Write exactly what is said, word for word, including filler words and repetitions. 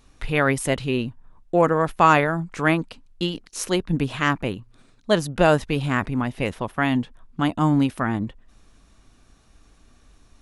"Perry," said he, "order a fire, drink, eat, sleep, and be happy. Let us both be happy, my faithful friend, my only friend."